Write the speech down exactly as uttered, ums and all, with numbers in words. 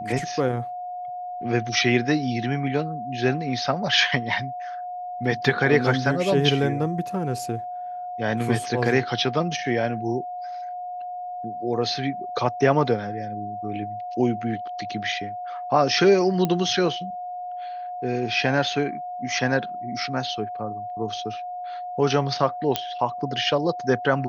Küçük Net. bayağı. Ve bu şehirde yirmi milyon üzerinde insan var şu an yani. Metrekareye Dünyanın kaç en tane büyük adam düşüyor? şehirlerinden bir tanesi. Yani Nüfus metrekareye bazlı. kaç adam düşüyor? Yani bu, bu orası bir katliama döner yani, bu böyle bir boy büyüklükteki bir şey. Ha şöyle umudumuz şey olsun. Ee, Şener Soy, Şener Üşümezsoy pardon, profesör. Hocamız haklı olsun. Haklıdır inşallah da deprem